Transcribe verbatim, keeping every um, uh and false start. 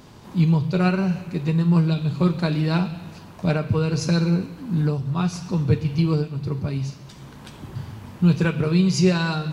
y mostrar que tenemos la mejor calidad para poder ser los más competitivos de nuestro país. Nuestra provincia